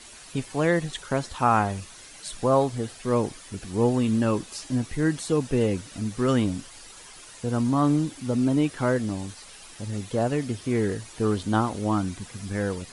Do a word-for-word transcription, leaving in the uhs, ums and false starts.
He flared his crest high, swelled his throat with rolling notes, and appeared so big and brilliant that among the many cardinals that had gathered to hear there was not one to compare with